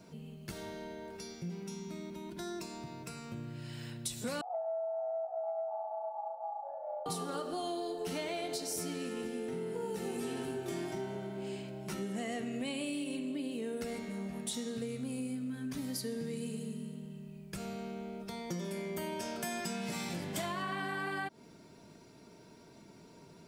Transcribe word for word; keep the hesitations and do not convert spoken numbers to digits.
Trouble, can't you see? You have made me a wreck. Won't you leave me in my misery?